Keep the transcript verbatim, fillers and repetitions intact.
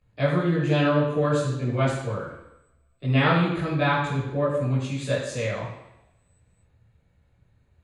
Ever your general course has been westward, and now you come back to the port from which you set sail.